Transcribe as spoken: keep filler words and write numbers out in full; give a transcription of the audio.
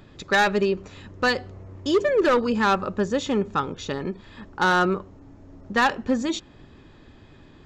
to gravity. But even though we have a position function, um, that position